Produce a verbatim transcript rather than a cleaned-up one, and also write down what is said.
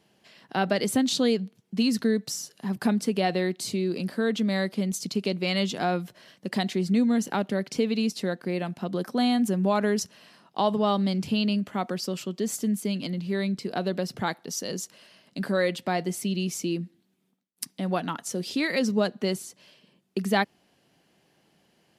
Uh, but essentially, these groups have come together to encourage Americans to take advantage of the country's numerous outdoor activities to recreate on public lands and waters, all the while maintaining proper social distancing and adhering to other best practices encouraged by the C D C and whatnot. So here is what this exact